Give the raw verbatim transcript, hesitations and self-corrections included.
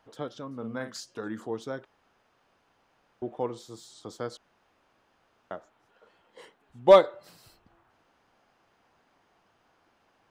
touchdown the next thirty-four seconds. We'll call this a success. But